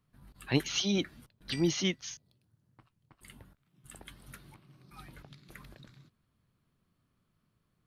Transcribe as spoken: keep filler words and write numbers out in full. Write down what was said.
I need seed. Give me seeds.